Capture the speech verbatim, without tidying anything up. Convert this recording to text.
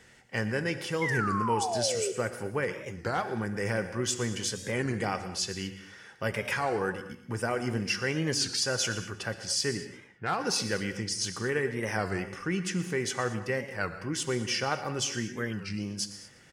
And then they killed him in the most disrespectful way. In Batwoman, they had Bruce Wayne just abandon Gotham City like a coward without even training a successor to protect his city. Now the C W thinks it's a great idea to have a pre-Two-Face Harvey Dent have Bruce Wayne shot on the street wearing jeans